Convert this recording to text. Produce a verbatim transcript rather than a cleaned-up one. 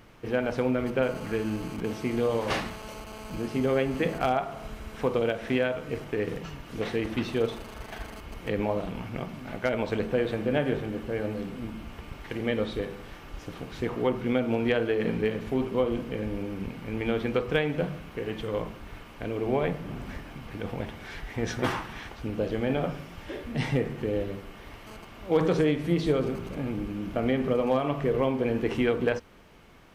Ya en la segunda mitad del, del, siglo, del siglo veinte a fotografiar este, los edificios eh, modernos, ¿no? Acá vemos el Estadio Centenario, es el estadio donde primero se, se, se jugó el primer mundial de, de fútbol en, en mil novecientos treinta, que de hecho en Uruguay, pero bueno, eso es un detalle menor. Este, o estos edificios eh, también protomodernos que rompen el tejido clásico